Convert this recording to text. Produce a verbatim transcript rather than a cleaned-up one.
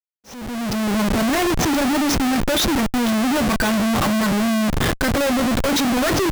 Если вам понравится, я буду снимать точно такие же видео по каждому обновлению, которые будут очень желательны.